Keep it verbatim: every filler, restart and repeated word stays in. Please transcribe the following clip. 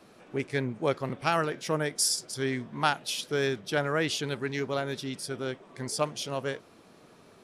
We can work on the power electronics to match the generation of renewable energy to the consumption of it.